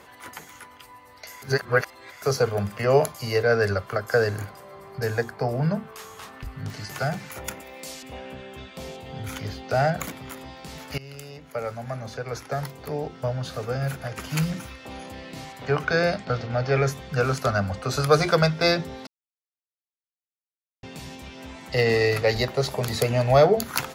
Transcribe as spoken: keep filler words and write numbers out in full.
Esto se rompió y era de la placa del, del Ecto uno. Aquí está. Aquí está. Y para no manosearlas tanto, vamos a ver aquí. Creo que las demás ya las, ya las tenemos. Entonces básicamente eh, galletas con diseño nuevo.